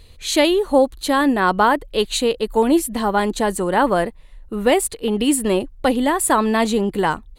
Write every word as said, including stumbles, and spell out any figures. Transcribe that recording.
शई होपच्या नाबाद एकशे एकोणीस धावांच्या जोरावर वेस्ट इंडीजने पहिला सामना जिंकला.